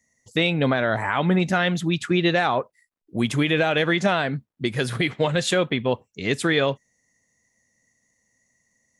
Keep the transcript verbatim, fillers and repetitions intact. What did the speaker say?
thing, no matter how many times we tweet it out, we tweet it out every time because we want to show people it's real.